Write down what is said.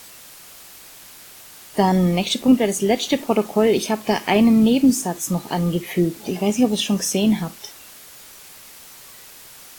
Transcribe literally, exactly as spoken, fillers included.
Dann, nächster Punkt wäre das letzte Protokoll. Ich habe da einen Nebensatz noch angefügt. Ich weiß nicht, ob ihr es schon gesehen habt.